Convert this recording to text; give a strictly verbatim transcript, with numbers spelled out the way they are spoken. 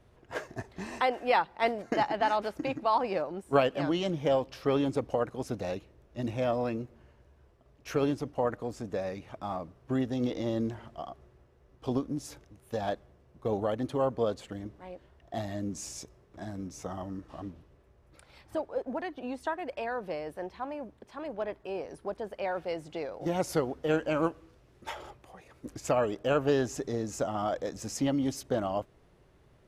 And yeah, and th that'll just speak volumes. Right, yeah. And we inhale trillions of particles a day, inhaling trillions of particles a day, uh, breathing in uh, pollutants that go right into our bloodstream. Right. And, and um, um, so what did you started AirViz, and tell me, tell me what it is. What does AirViz do? Yeah, so Air, Air, boy, sorry, AirViz is, uh, is a C M U spinoff.